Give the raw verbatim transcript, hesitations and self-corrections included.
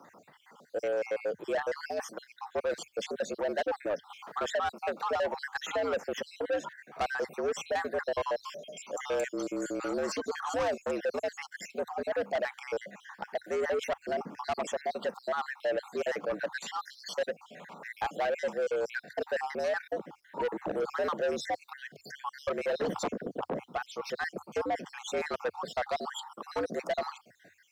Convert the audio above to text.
Eh, y además, por doscientos cincuenta años, nos han aceptado la vocación de sus hombres para distribuirse entre los municipios comunes, municipios comunes, para que a partir de ahí ya podamos hacer toda la metodología de contratación a través de del sistema provincial por Miguel Lucho, para solucionar el tema y que lleguen los recursos a cada uno que estamos